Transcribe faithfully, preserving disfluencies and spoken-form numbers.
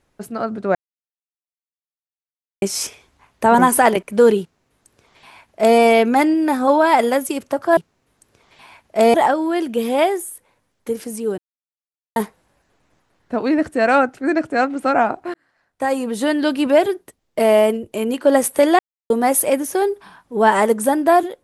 بس نقط بتوعي. ماشي. طب انا ماشي. هسألك دوري. آه من هو الذي ابتكر آه اول جهاز تلفزيون؟ طب قولي الاختيارات، فين الاختيارات بسرعة؟ طيب، جون لوجي بيرد، آه نيكولا ستيلا، توماس اديسون، والكسندر